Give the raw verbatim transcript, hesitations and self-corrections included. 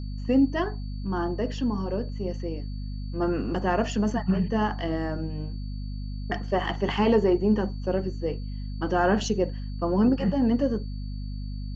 بس انت ما عندكش مهارات سياسيه، ما, ما تعرفش مثلا ان انت آم، في في الحاله زي دي انت هتتصرف ازاي، ما تعرفش كده. فمهم جدا ان انت